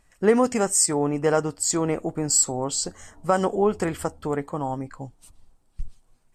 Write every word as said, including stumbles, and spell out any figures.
Le motivazioni dell'adozione open source vanno oltre il fattore economico.